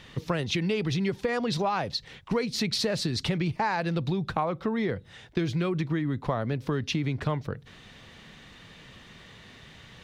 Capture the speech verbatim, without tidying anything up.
Your friends, your neighbors, and your family's lives. Great successes can be had in the blue-collar career. There's no degree requirement for achieving comfort.